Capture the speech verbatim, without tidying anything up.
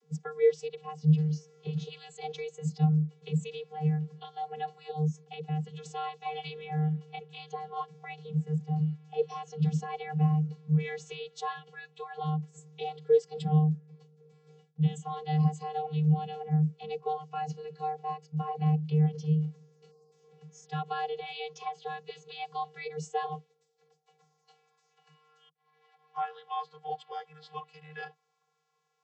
For rear-seated passengers, a keyless entry system, a C D player, aluminum wheels, a passenger side vanity mirror, an anti-lock braking system, a passenger side airbag, rear seat child-proof door locks, and cruise control. This Honda has had only one owner, and it qualifies for the Carfax buyback guarantee. Stop by today and test drive this vehicle for yourself. Hiley Mazda Volkswagen is located at